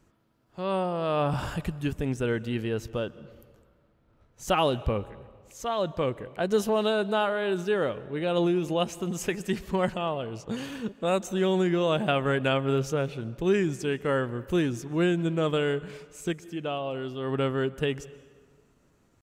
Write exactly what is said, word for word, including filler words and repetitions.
Uh, I could do things that are devious, but solid poker. Solid poker. I just want to not write a zero. We got to lose less than sixty-four dollars. That's the only goal I have right now for this session. Please, Jake Carver, please win another sixty dollars or whatever it takes